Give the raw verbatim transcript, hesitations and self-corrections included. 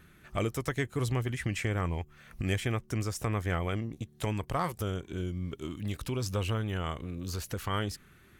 Ale to tak jak rozmawialiśmy dzisiaj rano, ja się nad tym zastanawiałem i to naprawdę y, niektóre zdarzenia ze Stefańsk